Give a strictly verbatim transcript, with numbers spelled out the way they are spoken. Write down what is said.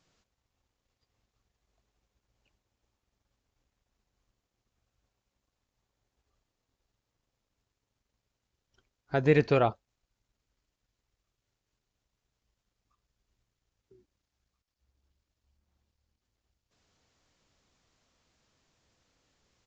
Addirittura.